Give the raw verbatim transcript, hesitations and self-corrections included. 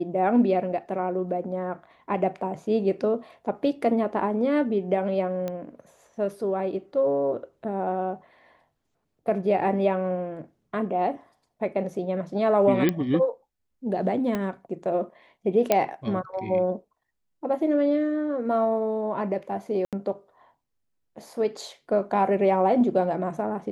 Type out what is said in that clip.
bidang biar nggak terlalu banyak adaptasi gitu. Tapi kenyataannya bidang yang sesuai itu uh, kerjaan yang ada vakansinya, maksudnya lowongan mm-hmm. itu nggak banyak gitu. Jadi kayak okay. mau apa sih namanya mau adaptasi untuk switch ke karir yang lain juga nggak masalah sih.